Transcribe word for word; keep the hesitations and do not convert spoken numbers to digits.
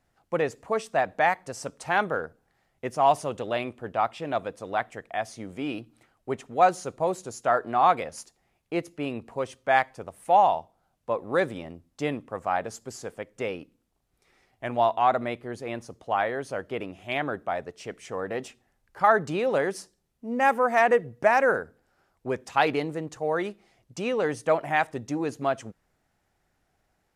but has pushed that back to September. It's also delaying production of its electric S U V, which was supposed to start in August. It's being pushed back to the fall, but Rivian didn't provide a specific date. And while automakers and suppliers are getting hammered by the chip shortage, car dealers never had it better. With tight inventory, dealers don't have to do as much